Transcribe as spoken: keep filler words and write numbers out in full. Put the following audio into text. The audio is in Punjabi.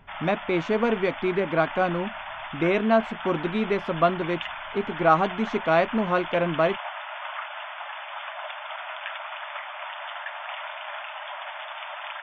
ਮੈਂ ਪੇਸ਼ੇਵਰ ਵਿਅਕਤੀ ਦੇ ਗ੍ਰਾਹਕਾਂ ਨੂੰ ਦੇਰ ਨਾਲ ਸਪੁਰਦਗੀ ਦੇ ਸਬੰਧ ਵਿੱਚ ਇੱਕ ਗ੍ਰਾਹਕ ਦੀ ਸ਼ਿਕਾਇਤ ਨੂੰ ਹੱਲ ਕਰਨ ਬਾਰੇ